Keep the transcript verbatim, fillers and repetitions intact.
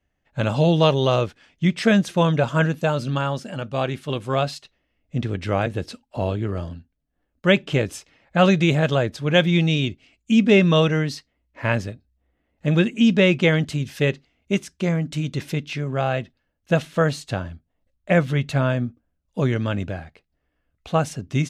and a whole lot of love, you transformed one hundred thousand miles and a body full of rust into a drive that's all your own. Brake kits, L E D headlights, whatever you need, eBay Motors has it. And with eBay Guaranteed Fit, it's guaranteed to fit your ride the first time, every time, or your money back. Plus, at these